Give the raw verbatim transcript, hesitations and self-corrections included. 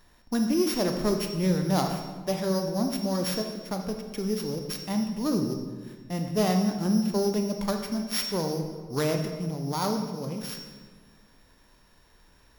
When these had approached near enough, the herald once more set the trumpet to his lips and blew, and then, unfolding the parchment scroll, read in a loud voice,